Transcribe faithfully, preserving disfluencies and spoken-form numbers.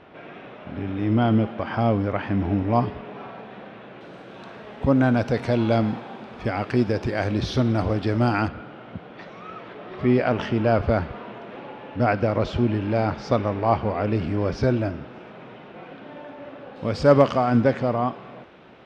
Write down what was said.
للإمام الطحاوي رحمه الله. كنا نتكلم في عقيدة أهل السنة والجماعة في الخلافة بعد رسول الله صلى الله عليه وسلم، وسبق أن ذكر